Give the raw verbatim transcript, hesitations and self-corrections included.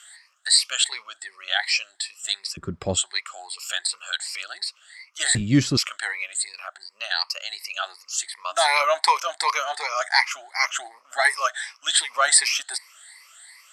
especially with the reaction to things that could possibly cause offence and hurt feelings. Yeah, it's useless comparing anything that happens now to anything other than six months no, ago. No, I'm talking, I'm talking, I'm talking like actual, actual, right, like literally racist shit. That's